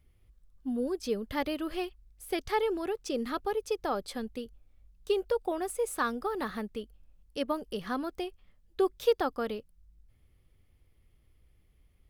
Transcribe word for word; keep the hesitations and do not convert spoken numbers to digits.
ମୁଁ ଯେଉଁଠାରେ ରୁହେ, ସେଠାରେ ମୋର ଚିହ୍ନାପରିଚିତ ଅଛନ୍ତି, କିନ୍ତୁ କୌଣସି ସାଙ୍ଗ ନାହାନ୍ତି, ଏବଂ ଏହା ମୋତେ ଦୁଃଖିତ କରେ।